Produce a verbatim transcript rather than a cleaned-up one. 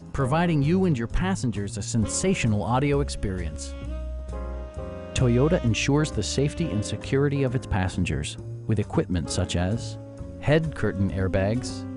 providing you and your passengers a sensational audio experience. Toyota ensures the safety and security of its passengers with equipment such as head curtain airbags,